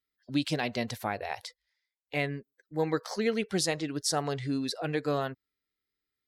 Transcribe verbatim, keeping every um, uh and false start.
we can identify that. And when we're clearly presented with someone who's undergone